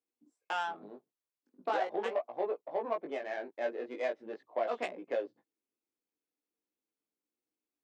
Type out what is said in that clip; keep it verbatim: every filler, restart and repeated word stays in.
Um, mm-hmm. But yeah, hold, I, them up, hold, hold them up again, Anne, as, as you answer this question, okay. because